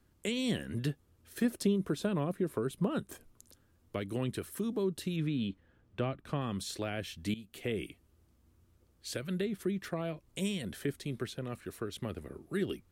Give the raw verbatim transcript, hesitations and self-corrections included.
and fifteen percent off your first month by going to FuboTV.com slash DK. Seven-day free trial and fifteen percent off your first month of a really